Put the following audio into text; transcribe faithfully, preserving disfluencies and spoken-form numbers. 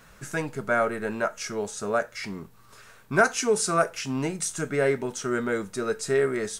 think about it a natural selection. Natural selection needs to be able to remove deleterious